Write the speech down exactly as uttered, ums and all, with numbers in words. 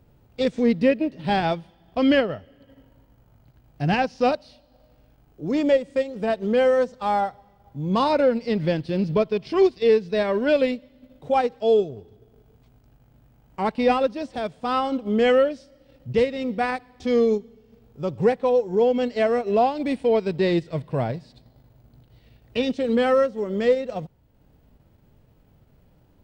if we didn't have a mirror. And as such, we may think that mirrors are modern inventions, but the truth is they are really quite old. Archaeologists have found mirrors dating back to the Greco-Roman era, long before the days of Christ. Ancient mirrors were made of